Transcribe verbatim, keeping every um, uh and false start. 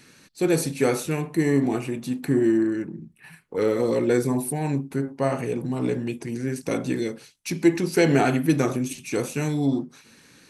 Ce sont des situations que moi je dis que euh, les enfants ne peuvent pas réellement les maîtriser. C'est-à-dire, tu peux tout faire, mais arriver dans une situation où